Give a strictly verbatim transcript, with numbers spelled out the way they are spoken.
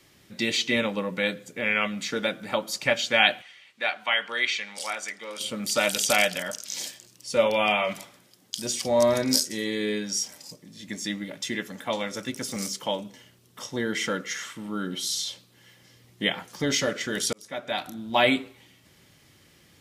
dished in a little bit, and I'm sure that helps catch that that vibration as it goes from side to side there. So um, this one is, as you can see, we got two different colors. I think this one is called Clear Chartreuse. Yeah, Clear Chartreuse. So it's got that light